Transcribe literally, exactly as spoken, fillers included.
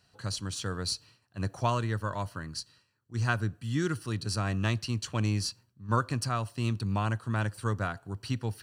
customer service, and the quality of our offerings. We have a beautifully designed nineteen twenties mercantile-themed monochromatic throwback where people